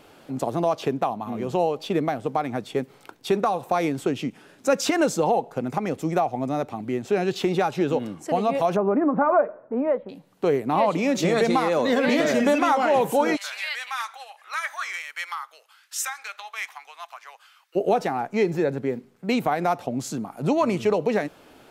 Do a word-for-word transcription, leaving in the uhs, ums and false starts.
我们早上都要签到嘛，有时候七点半，有时候八点开始签，签到发言顺序，在签的时候，可能他没有注意到黄国昌在旁边，虽然就签下去的时候，嗯、黄国昌咆哮说：“你怎么插队？”林月琴对，然后林月琴也被骂，林月琴被骂过，郭玉琴也被骂过，赖慧媛也被骂过，三个都被黄国昌咆哮过。我我要讲了，岳元之在这边，立法院大家同事嘛，如果你觉得我不想。